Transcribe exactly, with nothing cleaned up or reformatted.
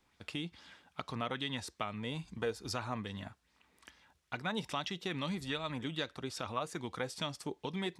ako narodenie z panny bez zahambenia. Ak na nich tlačíte, mnohí vzdelaní ľudia, ktorí sa hlásia ku kresťanstvu, odmietnú